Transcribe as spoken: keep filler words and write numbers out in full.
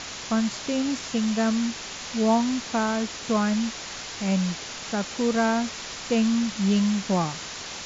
Constance Singam, Wong Kah Chun and Sakura Teng Ying Hua.